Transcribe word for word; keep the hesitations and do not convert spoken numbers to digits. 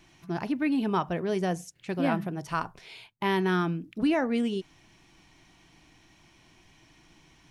I keep bringing him up, but it really does trickle yeah. down from the top. And um, we are really